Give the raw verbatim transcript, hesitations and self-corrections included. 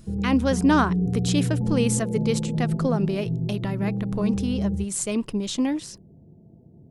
and was not the Chief of Police of the District of Columbia a direct appointee of these same commissioners?